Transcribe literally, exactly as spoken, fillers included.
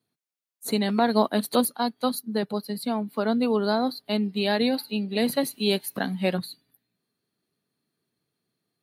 Sin embargo, estos actos de posesión fueron divulgados en diarios ingleses y extranjeros.